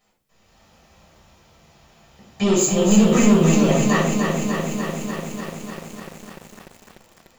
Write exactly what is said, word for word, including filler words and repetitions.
Песня не